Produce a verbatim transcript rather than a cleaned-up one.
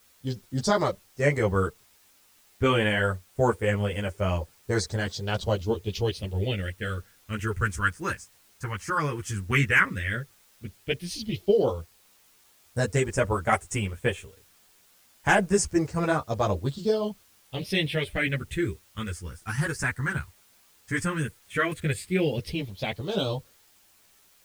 you, you're talking about Dan Gilbert, billionaire, Ford family, N F L. There's a connection. That's why Detroit's number one right there on Drew Prince Wright's list. Talking about Charlotte, which is way down there, but, but this is before that David Tepper got the team officially. Had this been coming out about a week ago, I'm saying Charlotte's probably number two on this list, ahead of Sacramento. So you're telling me that Charlotte's going to steal a team from Sacramento?